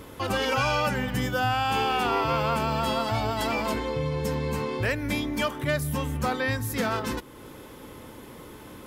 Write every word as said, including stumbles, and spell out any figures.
Poder olvidar de niño Jesús Valencia.